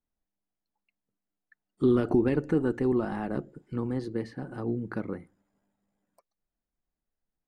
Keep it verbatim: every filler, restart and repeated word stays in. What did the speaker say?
La coberta de teula àrab només vessa a un carrer.